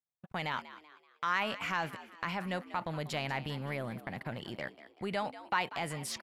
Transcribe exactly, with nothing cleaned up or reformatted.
point out, I have I have no problem with Jay and I being real in front of Kona either. We don't fight as in